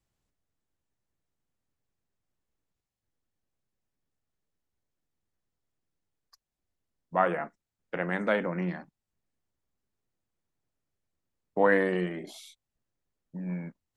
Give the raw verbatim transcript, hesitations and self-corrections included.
Vaya, tremenda ironía. Pues mm,